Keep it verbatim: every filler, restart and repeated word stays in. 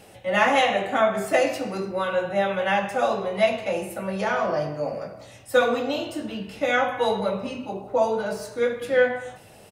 And I had a conversation with one of them, and I told them, in that case, some of y'all ain't going. So we need to be careful when people quote a scripture.